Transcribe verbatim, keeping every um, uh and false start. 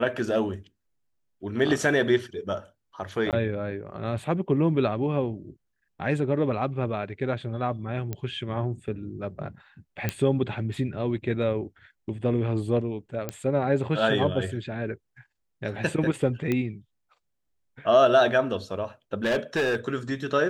ركز قوي. والملي آه، ثانيه بيفرق بقى حرفيا. ايوه ايوه، انا اصحابي كلهم بيلعبوها، وعايز اجرب العبها بعد كده عشان العب معاهم واخش معاهم في ال... ابقى بحسهم متحمسين قوي كده و... ويفضلوا يهزروا وبتاع، بس انا عايز اخش معاهم ايوه بس ايوه. مش عارف، يعني بحسهم مستمتعين. اه لا جامده بصراحه. طب لعبت كول اوف ديوتي؟